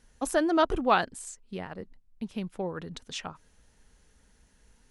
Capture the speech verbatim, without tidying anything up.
I'll send them up at once," he added, and came forward into the shop.